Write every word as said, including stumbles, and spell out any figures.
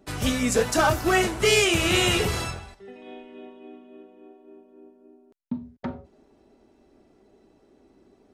He's a Talk with D.